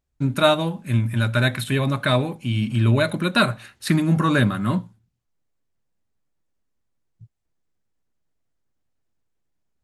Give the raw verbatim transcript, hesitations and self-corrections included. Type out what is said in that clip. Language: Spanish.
centrado en, en la tarea que estoy llevando a cabo y, y lo voy a completar sin ningún problema, ¿no?